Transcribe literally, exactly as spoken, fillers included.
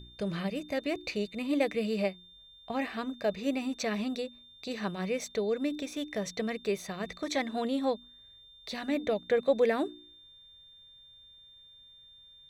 तुम्हारी तबीयत ठीक नहीं लग रही है और हम कभी नहीं चाहेंगे कि हमारे स्टोर में किसी कस्टमर के साथ कुछ अनहोनी हो। क्या मैं डॉक्टर को बुलाऊँ?